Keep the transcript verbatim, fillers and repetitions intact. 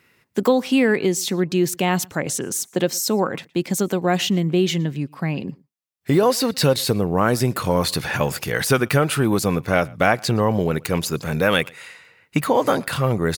The goal here is to reduce gas prices that have soared because of the Russian invasion of Ukraine. He also touched on the rising cost of healthcare, said the country was on the path back to normal when it comes to the pandemic. He called on Congress